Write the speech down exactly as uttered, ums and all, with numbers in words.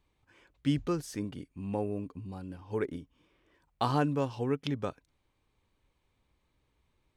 ꯄꯤꯄꯜꯁꯤꯡꯒꯤ ꯃꯑꯣꯡ ꯃꯥꯟꯅ ꯍꯧꯔꯛꯏ꯫ ꯑꯍꯥꯟꯕ ꯍꯧꯔꯛꯂꯤꯕ